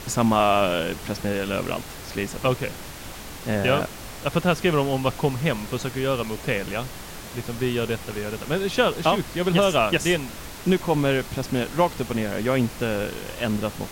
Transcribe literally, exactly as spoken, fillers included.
samma pressmeddelande överallt. Okej. Okay. Eh, ja. För att här skriver de om vad Kom Hem försöker göra mot Telia. Liksom vi gör detta, vi gör detta. Men kör, shoot, ja. jag vill yes, höra. Yes. Det är en... Nu kommer pressmeddelandet rakt upp och ner. Jag har inte ändrat något.